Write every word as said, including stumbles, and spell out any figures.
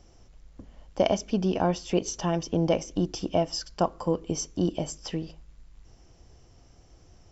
The S P D R Straits Times Index E T F stock code is E S three